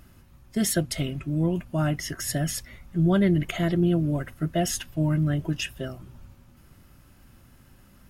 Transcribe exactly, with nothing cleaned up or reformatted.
This obtained worldwide success and won an Academy Award for Best Foreign Language Film.